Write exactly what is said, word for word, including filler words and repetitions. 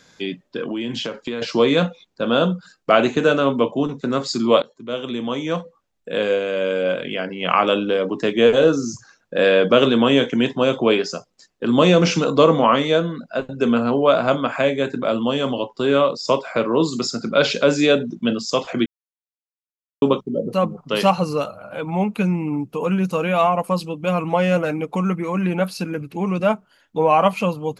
وينشف فيها شويه. تمام. بعد كده انا بكون في نفس الوقت بغلي ميه آه يعني على البوتاجاز، آه بغلي ميه كميه ميه كويسه. الميه مش مقدار معين قد ما هو اهم حاجه تبقى الميه مغطيه سطح الرز، بس ما تبقاش ازيد من السطح بتاعك. طب لحظة، ممكن تقول لي طريقة أعرف أظبط بيها المية؟ لأن كله بيقول لي نفس اللي بتقوله ده وما بعرفش أظبطها.